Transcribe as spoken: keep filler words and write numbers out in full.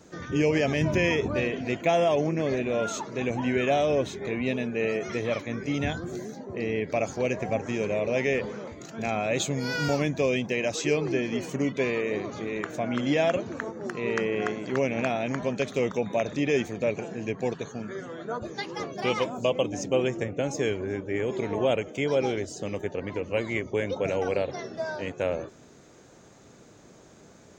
Y obviamente de, de cada uno de los, de los liberados que vienen de, desde Argentina eh, para jugar este partido. La verdad que nada, es un, un momento de integración, de disfrute eh, familiar eh, y bueno, nada, en un contexto de compartir y disfrutar el deporte juntos. Pero va a participar de esta instancia de, de otro lugar. ¿Qué valores son los que transmite el rugby que pueden colaborar en esta